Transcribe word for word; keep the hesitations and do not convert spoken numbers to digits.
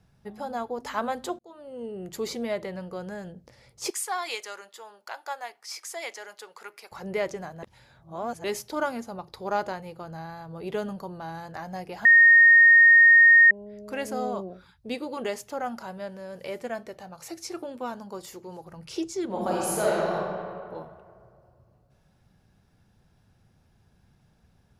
편하고 다만 조금 조심해야 되는 거는 식사 예절은 좀 깐깐할 식사 예절은 좀 그렇게 관대하진 않아요. 어, 레스토랑에서 막 돌아다니거나 뭐 이러는 것만 안 하게 하... 그래서 미국은 레스토랑 가면은 애들한테 다 막 색칠 공부하는 거 주고 뭐 그런 퀴즈 뭐가 있어요. 뭐